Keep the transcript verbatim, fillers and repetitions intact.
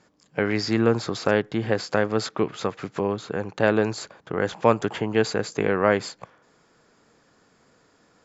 A resilient society has diverse groups of peoples and talents to respond to changes as they arise.